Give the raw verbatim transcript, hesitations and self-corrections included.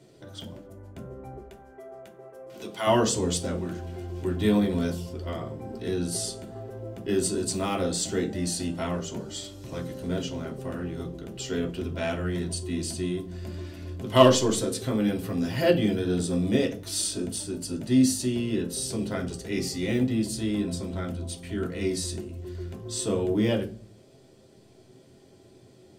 Next one. The power source that we're we're dealing with um, is is it's not a straight D C power source like a conventional amplifier. You hook it straight up to the battery, it's D C. The power source that's coming in from the head unit is a mix. It's it's a D C. It's sometimes it's A C and D C, and sometimes it's pure A C. So we had